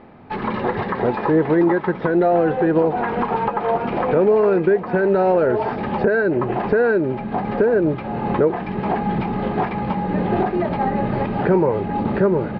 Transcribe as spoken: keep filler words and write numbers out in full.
Let's see if we can get to ten dollars, people. Come on, big ten dollars. ten, ten, ten. Nope. Come on, come on.